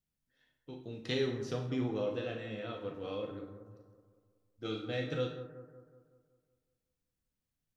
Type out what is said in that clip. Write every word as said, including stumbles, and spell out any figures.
¿Un qué? Un zombie jugador de la N B A, por favor. Dos metros.